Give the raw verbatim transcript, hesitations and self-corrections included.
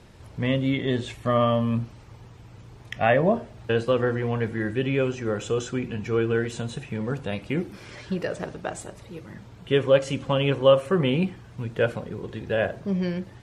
Mandy is from Iowa. I just love every one of your videos. You are so sweet and enjoy Larry's sense of humor. Thank you. He does have the best sense of humor. Give Lexi plenty of love for me. We definitely will do that. Mm-hmm.